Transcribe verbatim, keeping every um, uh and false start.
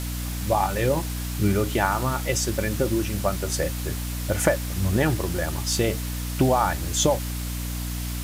Valeo, lui lo chiama S trentadue cinquantasette. Perfetto, non è un problema. Se tu hai nel software